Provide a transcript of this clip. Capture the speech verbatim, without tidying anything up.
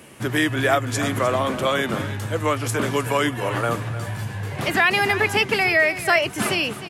The people you haven't seen for a long time, and everyone's just in a good vibe going around. Is there anyone in particular you're excited to see?